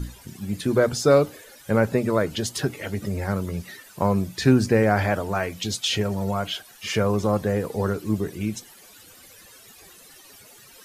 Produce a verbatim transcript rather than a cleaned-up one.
YouTube episode. And I think it like just took everything out of me. On Tuesday, I had to like just chill and watch shows all day, order Uber Eats.